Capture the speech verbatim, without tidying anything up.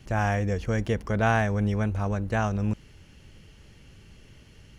ใจเดี๋ยวช่วยเก็บก็ได้วันนี้วันพระวันเจ้านะมึง